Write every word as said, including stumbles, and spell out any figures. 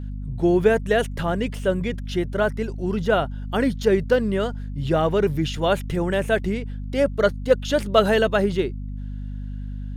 गोव्यातल्या स्थानिक संगीत क्षेत्रातील ऊर्जा आणि चैतन्य यावर विश्वास ठेवण्यासाठी ते प्रत्यक्षच बघायला पाहिजे.